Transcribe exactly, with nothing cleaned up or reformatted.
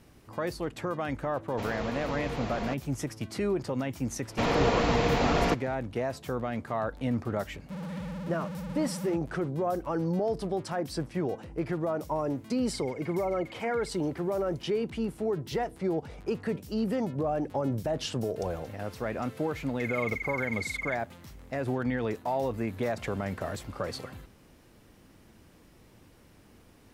Chrysler turbine car program, and that ran from about nineteen sixty-two until nineteen sixty-four. Honest to God, gas turbine car in production. Now, this thing could run on multiple types of fuel. It could run on diesel, it could run on kerosene, it could run on J P four jet fuel, it could even run on vegetable oil. Yeah, that's right. Unfortunately, though, the program was scrapped, as were nearly all of the gas turbine cars from Chrysler.